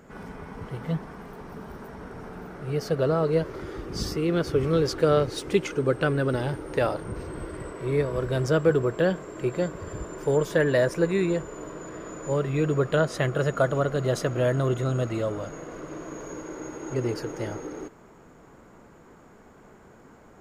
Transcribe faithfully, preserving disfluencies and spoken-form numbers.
ठीक है, ये सा गला आ गया। सेम है ओरिजिनल इसका स्टिच दुपट्टा हमने बनाया तैयार। ये ऑर्गेन्जा पे दुपट्टा है, ठीक है, फोर साइड लेस लगी हुई है और ये दुपट्टा सेंटर से कट वर्क है जैसे ब्रांड ने ओरिजिनल में दिया हुआ है। ये देख सकते हैं आप।